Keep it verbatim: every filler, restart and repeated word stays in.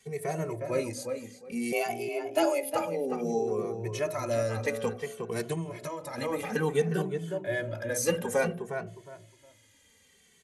تاني فعلا وكويس. يعني يبداوا يفتحوا بيدجات على تيك توك ويقدموا محتوى تعليمي حلو جدا. آم، نزلته فعلا.